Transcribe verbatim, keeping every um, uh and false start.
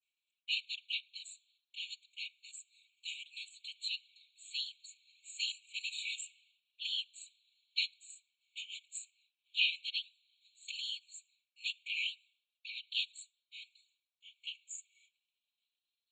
Paper practice. Cloth practice. Garner stitching. Seams. Seam finishes. Pleats. Ends. Billets. Gathering. Sleeves. Neckline. Jackets. And buckets.